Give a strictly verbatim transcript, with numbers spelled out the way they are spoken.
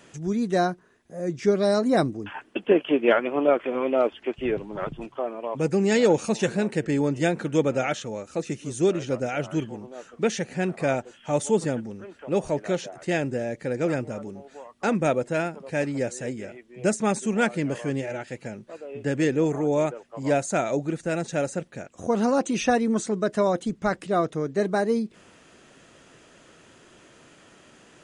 بوريدا جۆرایالیان بوون. بالتأكيد يعني هناك ناس كثير من عندهم كان رافض. بەدڵنیایەوە خەڵکێک هەن کە پەیوەندیان کردووە بە داعشەوە، خەڵکێکی زۆریش لە داعش دوور بوون، بەشێک هەن کە هاوسۆزیان بوون، لەو خەڵکەش تیاندایە کە لەگەڵیاندا بوون. ئەم بابەتە کاری یاساییە. دەستمان سوور ناکەین بە خوێنی عێراقیەکان، دەبێت لەو ڕۆوە یاسا ئەو گرفتانە چارەسەر بکات. خۆرهەڵاتی شاری مووسڵ بە تەواوەتی پاکراوەتەوە دەربارەی